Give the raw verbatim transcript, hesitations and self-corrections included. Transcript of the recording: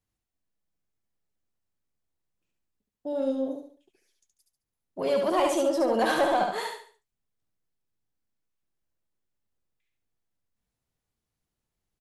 嗯，我也不太清楚呢。